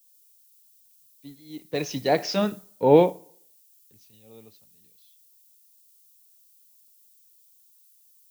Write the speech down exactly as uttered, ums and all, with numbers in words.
Percy Jackson o El Señor de los Anillos.